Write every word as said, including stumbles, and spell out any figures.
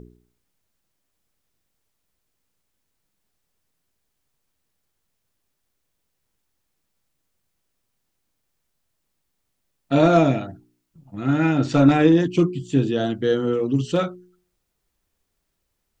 Ha, ha, sanayiye çok gideceğiz yani B M W olursa.